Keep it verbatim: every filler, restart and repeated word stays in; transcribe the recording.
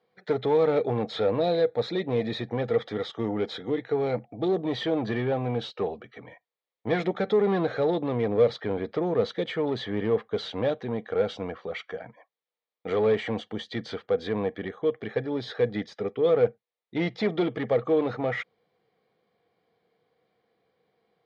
Тротуара у Националя, последние десять метров Тверской улицы Горького, был обнесен деревянными столбиками, между которыми на холодном январском ветру раскачивалась веревка с мятыми красными флажками. Желающим спуститься в подземный переход приходилось сходить с тротуара и идти вдоль припаркованных машин.